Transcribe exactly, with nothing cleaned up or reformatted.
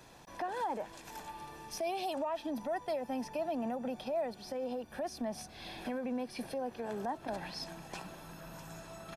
God, say you hate Washington's birthday or Thanksgiving and nobody cares, but say you hate Christmas and everybody makes you feel like you're a leper or something.